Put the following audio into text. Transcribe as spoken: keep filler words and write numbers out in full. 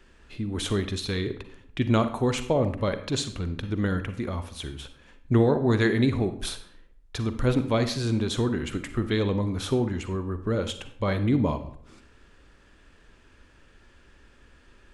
He was sorry to say it did not correspond by its discipline to the merit of the officers, nor were there any hopes till the present vices and disorders which prevail among the soldiers were repressed by a new model.